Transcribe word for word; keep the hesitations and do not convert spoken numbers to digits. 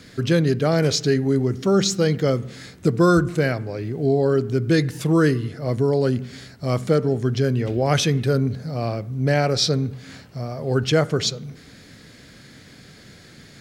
Virginia dynasty, we would first think of the Byrd family or the big three of early uh, federal Virginia, Washington, uh, Madison, uh, or Jefferson.